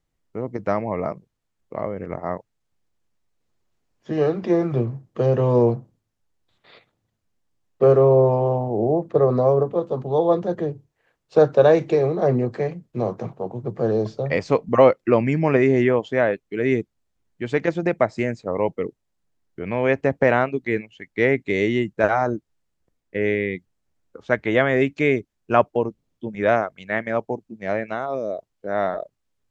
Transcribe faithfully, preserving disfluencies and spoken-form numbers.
Eso es lo que estábamos hablando. A ver, relajado. Sí, yo entiendo, pero, pero, uh, pero no, bro, pero tampoco aguanta que, o sea, estar ahí que un año, ¿qué? No, tampoco, que pereza. Eso, bro, lo mismo le dije yo. O sea, yo le dije, yo sé que eso es de paciencia, bro, pero yo no voy a estar esperando que no sé qué, que ella y tal. eh, o sea, que ella me dedique la oportunidad. A mí nadie me da oportunidad de nada. O sea,